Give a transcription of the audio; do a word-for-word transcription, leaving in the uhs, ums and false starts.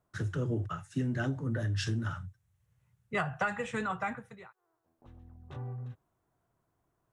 Trifft Europa. Vielen Dank und einen schönen Abend. Ja, danke schön. Auch danke für die